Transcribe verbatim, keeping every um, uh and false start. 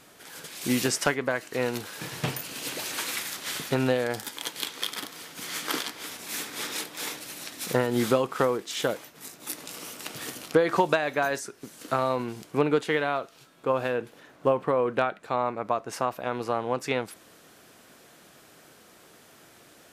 you just tuck it back in in there and you Velcro it shut. Very cool bag, guys. Um, if you want to go check it out, go ahead. Lowepro dot com. I bought this off Amazon. Once again,